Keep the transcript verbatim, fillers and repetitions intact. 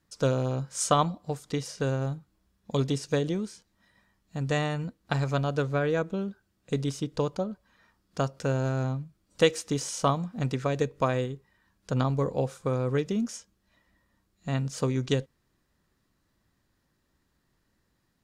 the sum of this uh, all these values, and then I have another variable, A D C total, that uh, takes this sum and divide it by the number of uh, readings, and so you get